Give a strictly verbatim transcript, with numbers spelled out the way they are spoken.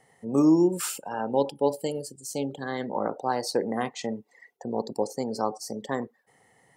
move uh, multiple things at the same time or apply a certain action to multiple things all at the same time.